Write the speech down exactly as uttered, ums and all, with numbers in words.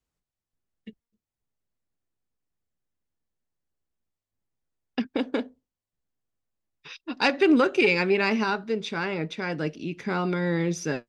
I've been looking. I mean, I have been trying. I've tried like e-commerce